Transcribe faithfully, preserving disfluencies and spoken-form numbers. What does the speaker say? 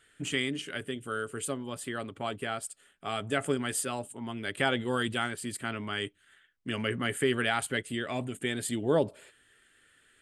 change, I think, for for some of us here on the podcast. Uh, definitely myself among that category. Dynasty is kind of my, you know, my, my favorite aspect here of the fantasy world.